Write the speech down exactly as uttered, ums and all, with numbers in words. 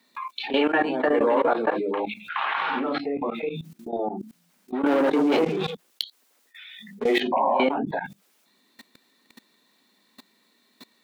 È una ditta del non sé por qué, no, no lo sé bien. Es